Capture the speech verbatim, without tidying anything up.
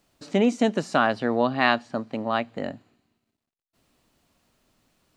Any synthesizer will have something like this.